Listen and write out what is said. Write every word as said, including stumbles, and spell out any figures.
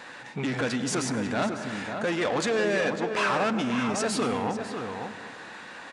일까지 있었습니다. 그러니까 이게 어제 뭐 바람이 셌어요.